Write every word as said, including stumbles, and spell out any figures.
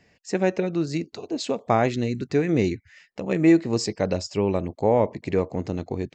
você vai traduzir toda a sua página aí do teu e-mail. Então, o e-mail que você cadastrou lá no Copy, criou a conta na corretora,